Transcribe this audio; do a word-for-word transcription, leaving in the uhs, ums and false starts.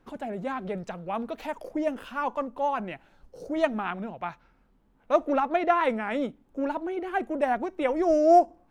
เข้าใจเลยยากเย็นจังวะมันก็แค่เคลี้ยงข้าวก้อนๆเนี่ยเคลี้ยงมามึงนึกออกปะแล้วกูรับไม่ได้ไงกูรับไม่ได้กูแดกก๋วยเตี๋ยวอยู่